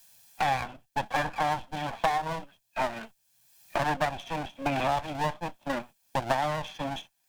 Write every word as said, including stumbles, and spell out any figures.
Um, the protocols being followed. Um, everybody seems to be happy with it. The, the virus seems